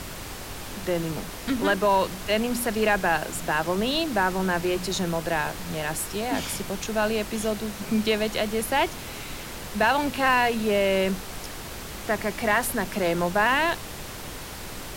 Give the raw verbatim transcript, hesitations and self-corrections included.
denimu. Mm-hmm. Lebo denim sa vyrába z bavlny. Bavlna viete, že modrá nerastie, ak si počúvali epizódu deväť a desať. Bavlnka je taká krásna krémová